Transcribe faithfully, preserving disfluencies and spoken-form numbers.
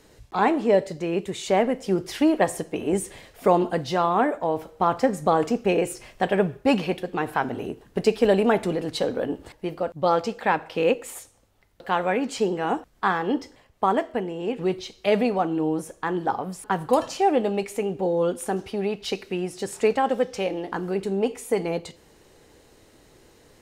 I'm here today to share with you three recipes from a jar of Pathak's Balti paste that are a big hit with my family, particularly my two little children. We've got Balti crab cakes, Karwari jhinga, and Palak paneer, which everyone knows and loves. I've got here in a mixing bowl some pureed chickpeas just straight out of a tin. I'm going to mix in it